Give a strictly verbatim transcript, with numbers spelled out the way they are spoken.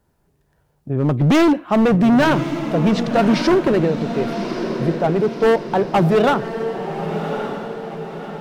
ובמקביל, המדינה תגיש כתב אישום כנגד התוקף, ותעמיד אותו על עבירה.